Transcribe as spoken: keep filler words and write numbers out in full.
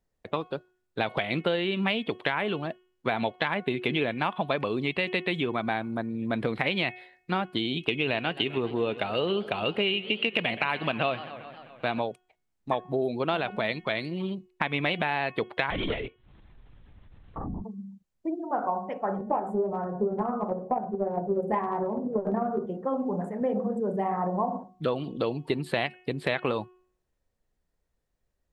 có là khoảng tới mấy chục trái luôn á. Và một trái thì kiểu như là nó không phải bự như trái trái trái dừa mà mà mình mình thường thấy nha. Nó chỉ kiểu như là nó chỉ vừa vừa cỡ cỡ cái cái cái cái bàn tay của mình thôi. Và một một buồng của nó là khoảng khoảng hai mươi mấy ba chục trái như vậy. Thế nhưng mà có sẽ có những quả dừa mà dừa non và có những quả dừa là dừa già đúng không? Dừa non thì cái cơm của nó sẽ mềm hơn dừa già đúng không? Đúng đúng chính xác chính xác luôn.